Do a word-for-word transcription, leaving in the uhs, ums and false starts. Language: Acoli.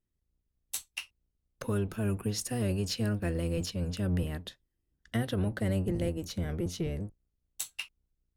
Pol Paracristayo gicito ka lega i ceng cabit, ento mukene gilego i ceng abicel.